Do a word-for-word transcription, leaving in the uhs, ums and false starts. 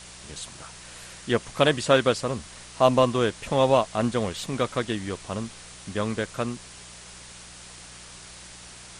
있습니다. 이어 북한의 미사일 발사는 한반도의 평화와 안정을 심각하게 위협하는 명백한